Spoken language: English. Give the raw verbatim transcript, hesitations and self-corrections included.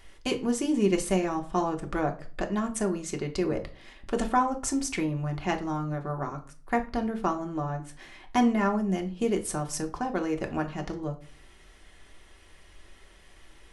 It was easy to say I'll follow the brook, but not so easy to do it, for the frolicsome stream went headlong over rocks, crept under fallen logs, and now and then hid itself so cleverly that one had to look